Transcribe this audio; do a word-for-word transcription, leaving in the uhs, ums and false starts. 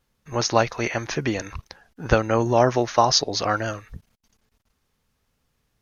was likely amphibian, though no larval fossils are known.